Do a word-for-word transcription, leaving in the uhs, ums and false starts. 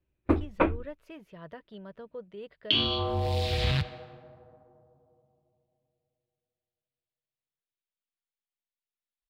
कि जरूरत से ज्यादा कीमतों को देखकर